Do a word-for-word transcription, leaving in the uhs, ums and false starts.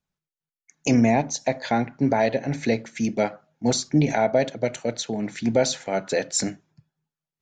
Im März erkrankten beide an Fleckfieber, mussten die Arbeit aber trotz hohen Fiebers fortsetzen.